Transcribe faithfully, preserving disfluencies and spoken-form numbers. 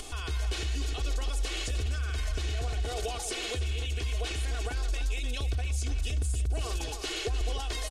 You other brothers can't deny. And when a girl walks in with an itty bitty waist and a round thing in your face, you get sprung. Wanna pull up?